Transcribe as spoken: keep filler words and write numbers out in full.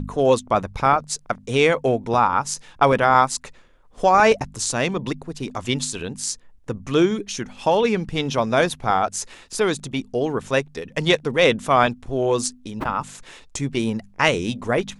caused by the parts of air or glass, I would ask why at the same obliquity of incidence the blue should wholly impinge on those parts so as to be all reflected, and yet the red find pores enough to be in A great